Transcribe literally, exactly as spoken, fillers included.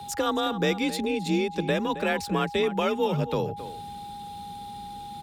બેગીચની જીત ડેમોક્રેટ્સ માટે બળવો હતો.